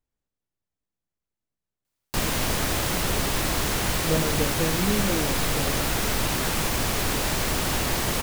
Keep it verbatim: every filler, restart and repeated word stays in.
Bueno, depende de los